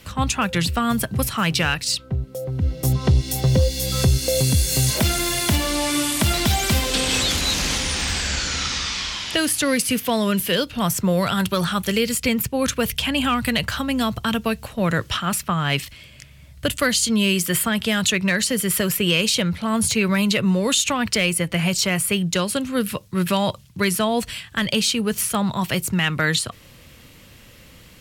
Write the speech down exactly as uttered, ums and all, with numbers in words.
contractors' vans was hijacked. Those stories to follow in full, plus more, and we'll have the latest in sport with Kenny Harkin coming up at about quarter past five. But first in news, the Psychiatric Nurses Association plans to arrange more strike days if the H S C doesn't rev- revol- resolve an issue with some of its members.